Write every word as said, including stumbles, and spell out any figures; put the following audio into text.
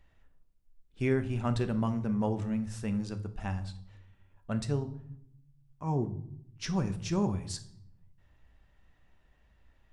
Here he hunted among the mouldering things of the past, until, oh, joy of joys,